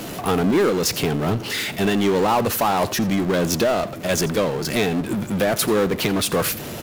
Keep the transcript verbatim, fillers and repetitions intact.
on a mirrorless camera, and then you allow the file to be resed up as it goes. And that's where the Camera Store